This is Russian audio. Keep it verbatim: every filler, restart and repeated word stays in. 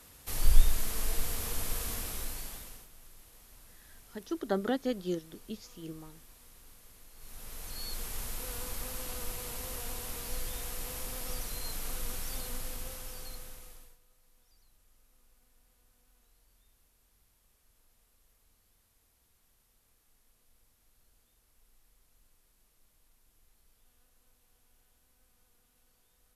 Хочу подобрать одежду из фильма.